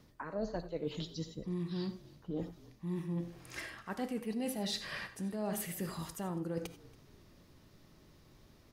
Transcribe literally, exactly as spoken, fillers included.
арван сард яг эхэлж ирсэн. Тийм. Одоо тэгээ тэрнээс хойш зөндөө бас хэсэг хугацаа өнгөрөөд